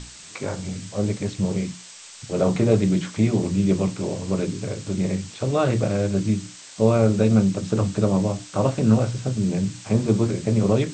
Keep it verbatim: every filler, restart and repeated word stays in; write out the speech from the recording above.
يعني اقول لك اسمه ايه. ولو كده دي بتشوفيه وقولي لي برضه اخبار الدنيا ايه، ان شاء الله هيبقى لذيذ. هو دايما تمثيلهم كده مع بعض. تعرفي ان هو اساسا هينزل جزء تاني قريب؟